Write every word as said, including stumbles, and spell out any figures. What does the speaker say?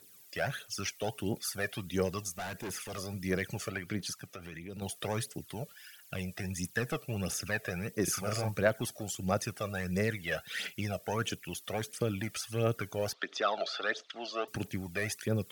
тях, защото светодиодът, знаете, е свързан директно в електрическата верига на устройството, а интензитетът му на светене е свързан пряко с консумацията на енергия и на повечето устройства липсва такова специално средство за противодействие на